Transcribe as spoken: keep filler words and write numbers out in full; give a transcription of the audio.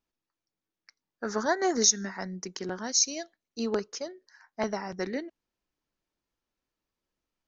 Bɣan ad jemɛen deg lɣaci iwakken ad ɛedlen ɣef waya.